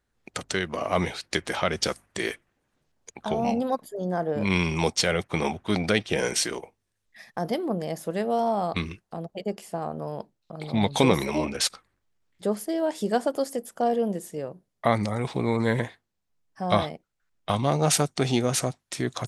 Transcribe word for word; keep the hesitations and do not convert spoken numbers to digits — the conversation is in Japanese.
例えば雨降ってて晴れちゃって、こああ、荷物になう、うる。ん、持ち歩くの僕大嫌いなんですよ。あ、でもね、それは、うん。あの、秀樹さん、あの、あまあ、の、好みのもん女性、ですか？女性は日傘として使えるんですよ。あ、なるほどね。あ、はい。雨傘と日傘っていうカ